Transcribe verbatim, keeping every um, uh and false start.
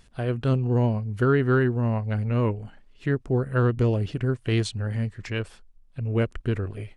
I have done wrong, very, very wrong, I know." Here poor Arabella hid her face in her handkerchief, and wept bitterly.